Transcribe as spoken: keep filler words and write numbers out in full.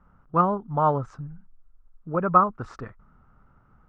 Well, Mollison, what about the stick?